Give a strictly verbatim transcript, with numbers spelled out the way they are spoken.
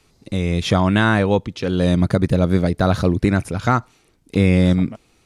שהעונה האירופית של מכבי תל אביב הייתה לחלוטין הצלחה.